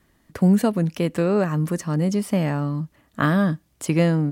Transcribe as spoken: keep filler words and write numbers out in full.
동서분께도 안부 전해주세요. 아, 지금